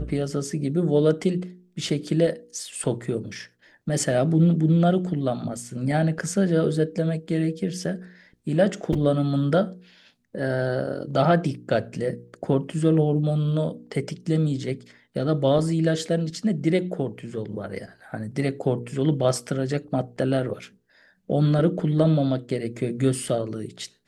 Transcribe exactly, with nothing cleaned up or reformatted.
piyasası gibi volatil bir şekilde sokuyormuş. Mesela bunu, bunları kullanmazsın. Yani kısaca özetlemek gerekirse ilaç kullanımında e, daha dikkatli, kortizol hormonunu tetiklemeyecek ya da bazı ilaçların içinde direkt kortizol var yani. Hani direkt kortizolu bastıracak maddeler var. Onları kullanmamak gerekiyor göz sağlığı için.